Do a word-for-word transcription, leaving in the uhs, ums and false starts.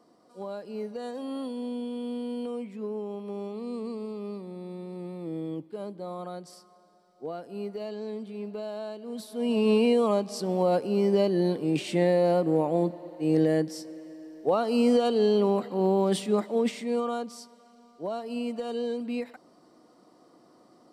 وإذا النجوم انكدرت وإذا الجبال سيرت وإذا الإشار عطلت وإذا الوحوش حشرت وإذا البحار